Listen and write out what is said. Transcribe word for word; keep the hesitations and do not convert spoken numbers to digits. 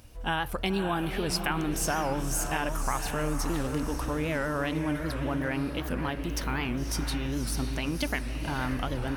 Uh, for anyone who has found themselves at a crossroads in their legal career, or anyone who's wondering if it might be time to do something different um, other than